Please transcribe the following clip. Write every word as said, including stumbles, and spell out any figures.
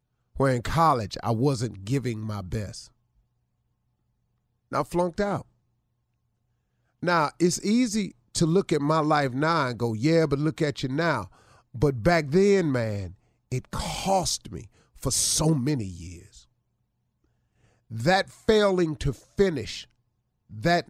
where in college I wasn't giving my best. I flunked out. Now, it's easy to look at my life now and go, yeah, but look at you now. But back then, man, it cost me for so many years. That failing to finish that